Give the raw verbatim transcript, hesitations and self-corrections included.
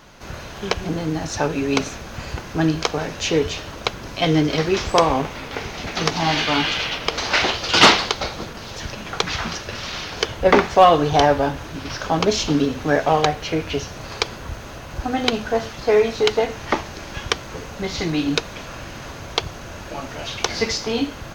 Mm-hmm. And then that's how we raise money for our church. And then every fall we have uh, every fall we have a, it's called mission meeting, where all our churches, how many presbyteries is there? Mission meeting. One presbytery. Sixteen?